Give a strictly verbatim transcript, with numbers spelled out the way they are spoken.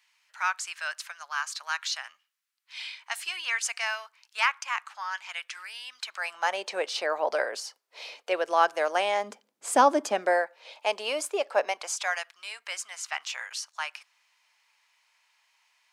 proxy votes from the last election. A few years ago, Yak Tak Kwan had a dream to bring money to its shareholders. They would log their land, sell the timber, and use the equipment to start up new business ventures like